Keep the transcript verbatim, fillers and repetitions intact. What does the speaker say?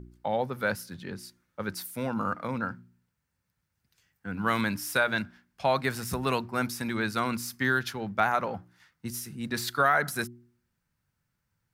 all the vestiges of its former owner. In Romans seven, Paul gives us a little glimpse into his own spiritual battle. He's, he describes this